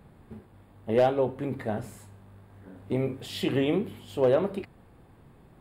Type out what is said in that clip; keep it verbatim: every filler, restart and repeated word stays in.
היה לו פנקס עם שירים שהוא היה מתיק.